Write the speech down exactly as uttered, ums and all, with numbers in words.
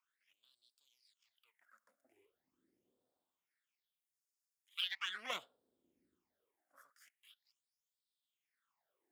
หน้านี้ก็ยังทำตัวปกติอยู่ใครจะไปรู้ล่ะ